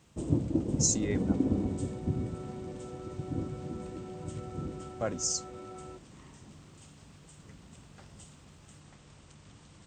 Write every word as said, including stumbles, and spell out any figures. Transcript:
Siena, París.